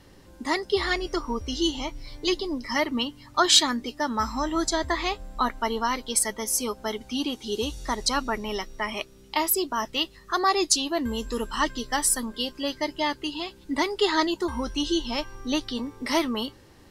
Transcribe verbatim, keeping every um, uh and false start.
धन की हानि तो होती ही है, लेकिन घर में अशांति का माहौल हो जाता है और परिवार के सदस्यों पर धीरे धीरे कर्जा बढ़ने लगता है। ऐसी बातें हमारे जीवन में दुर्भाग्य का संकेत लेकर के आती है। धन की हानि तो होती ही है, लेकिन घर में